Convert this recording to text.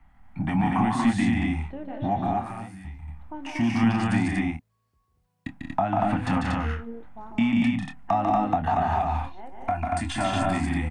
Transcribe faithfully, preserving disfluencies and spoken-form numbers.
Democracy Day, Workers, Children's Day, Al-Fitr, Eid al-Adha, and Teachers Day.